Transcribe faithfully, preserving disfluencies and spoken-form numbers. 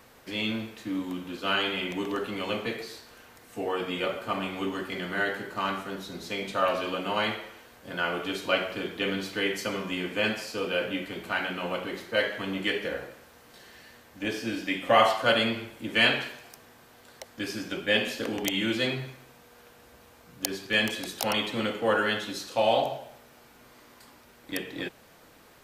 To design a woodworking Olympics for the upcoming Woodworking America Conference in Saint Charles, Illinois, and I would just like to demonstrate some of the events so that you can kind of know what to expect when you get there. This is the cross-cutting event. This is the bench that we'll be using. This bench is twenty-two and a quarter inches tall. It is